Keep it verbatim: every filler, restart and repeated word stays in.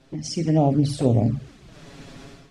sydd yn ofn sôn.